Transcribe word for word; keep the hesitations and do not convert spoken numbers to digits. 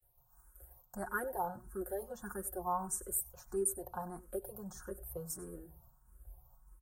Der Eingang von griechischen Restaurants ist stets mit einer eckigen Schrift versehen.